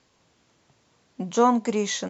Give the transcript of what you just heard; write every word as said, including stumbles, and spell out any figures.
джон гришин